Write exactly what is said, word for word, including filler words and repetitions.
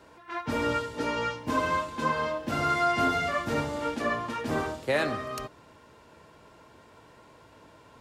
Ken.